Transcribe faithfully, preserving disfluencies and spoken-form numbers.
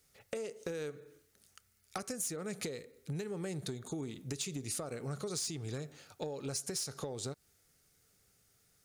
E eh, attenzione che nel momento in cui decidi di fare una cosa simile o la stessa cosa,